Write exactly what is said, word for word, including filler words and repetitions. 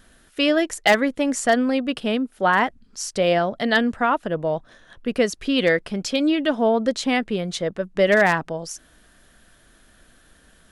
Felix, everything suddenly became flat, stale, and unprofitable because Peter continued to hold the championship of bitter apples.